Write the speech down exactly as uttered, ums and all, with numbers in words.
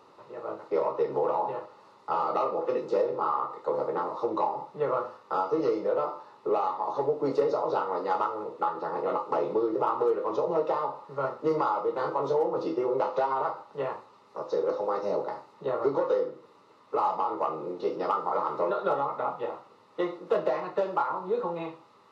Dạ vâng. Cái khoản tiền bộ đó. Dạ. À, đó là một cái định chế mà Cộng sản Việt Nam không có. Dạ vâng. À, thứ gì nữa đó là họ không có quy chế rõ ràng là nhà băng một đằng chẳng hạn như là bảy mươi tới ba mươi là con số hơi cao. Vâng. Nhưng mà ở Việt Nam con số mà chỉ tiêu cũng đặt ra đó, dạ, thật sự là không ai theo cả. Dạ vâng. Cứ có tiền là ban quản trị nhà băng họ làm thôi. Đó đó đó, đó dạ. Cái tình trạng là trên bảo dưới không nghe.